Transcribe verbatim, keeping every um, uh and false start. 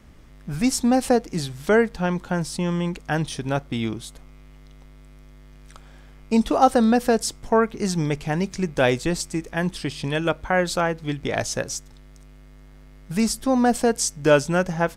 This method is very time consuming and should not be used. In two other methods, pork is mechanically digested and Trichinella parasite will be assessed. These two methods does not have